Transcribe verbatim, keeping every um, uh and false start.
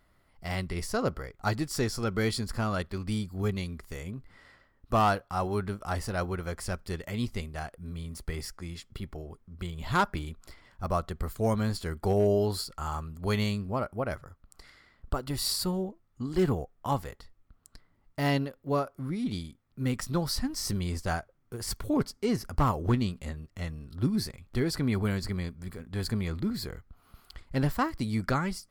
and they celebrate. I did say celebration is kind of like the league winning thing, but I would have, I said I would have accepted anything that means basically people being happy about their performance, their goals, um, winning, what, whatever. But there's so little of it. And what really makes no sense to me is that sports is about winning and, and losing. There is going to be a winner, there's going to be, there's going to be a loser. And the fact that you guys